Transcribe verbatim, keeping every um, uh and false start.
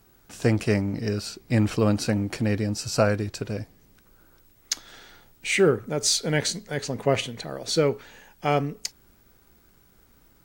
thinking is influencing Canadian society today? Sure. That's an ex- excellent question, Taro. So um,